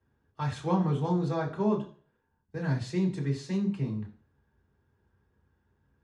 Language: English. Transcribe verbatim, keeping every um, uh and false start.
I swam as long as I could. Then I seemed to be sinking.